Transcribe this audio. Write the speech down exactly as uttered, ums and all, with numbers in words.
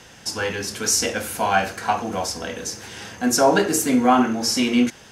oscillators to a set of five coupled oscillators. And so I'll let this thing run and we'll see an